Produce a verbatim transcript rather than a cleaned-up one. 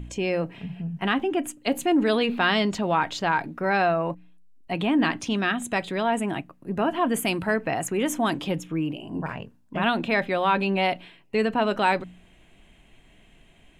too. Mm-hmm. And I think it's it's been really fun to watch that grow. Again, that team aspect, realizing like we both have the same purpose. We just want kids reading. Right. I don't care if you're logging it through the public library.